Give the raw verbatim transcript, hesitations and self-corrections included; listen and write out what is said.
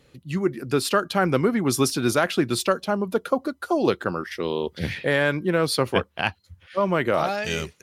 you would the start time, the movie was listed as actually the start time of the Coca-Cola commercial, and you know, so forth. Oh my God. I, yeah.